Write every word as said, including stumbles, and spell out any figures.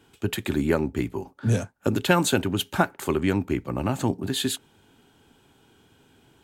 particularly young people. Yeah. And the town centre was packed full of young people. And I thought, well, this is